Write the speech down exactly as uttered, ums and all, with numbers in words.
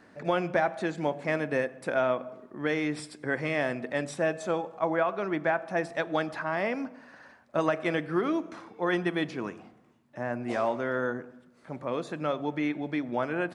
One baptismal candidate uh, raised her hand and said, so are we all going to be baptized at one time, uh, like in a group or individually? And the elder composed said, no, we'll be, we'll be one at a